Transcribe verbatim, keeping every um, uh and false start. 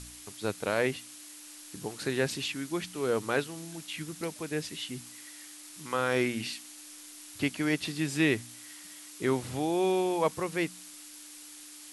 tempos atrás. Que bom que você já assistiu e gostou. É mais um motivo para eu poder assistir. Mas o que, que eu ia te dizer? Eu vou aproveitar